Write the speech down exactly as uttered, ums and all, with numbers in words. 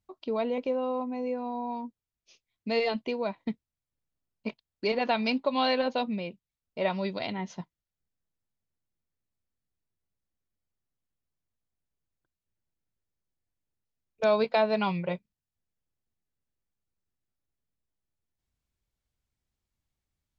que igual ya quedó medio, medio antigua. Es- Era también como de los dos mil. Era muy buena esa. Lo ubicas de nombre.